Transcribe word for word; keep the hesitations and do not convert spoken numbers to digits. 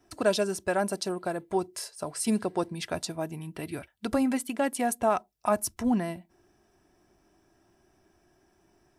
Încurajează speranța celor care pot sau simt că pot mișca ceva din interior. După investigația asta, ați spune